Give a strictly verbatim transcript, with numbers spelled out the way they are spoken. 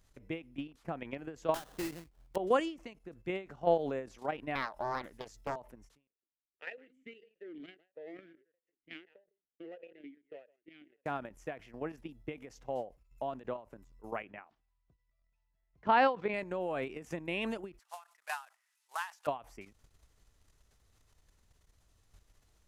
a big need coming into this offseason. But what do you think the big hole is right now on this Dolphins team? I would say either left guard or tackle. Let me know your thoughts down in the comment section. What is the biggest hole on the Dolphins right now? Kyle Van Noy is a name that we talked about last offseason.